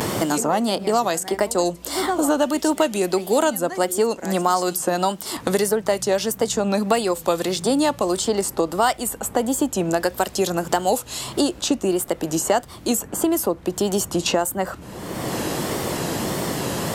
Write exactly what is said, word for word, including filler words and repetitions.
Название «Иловайский котел». За добытую победу город заплатил немалую цену. В результате ожесточенных боев повреждения получили сто два из ста десяти многоквартирных домов и четыреста пятьдесят из семисот пятидесяти частных.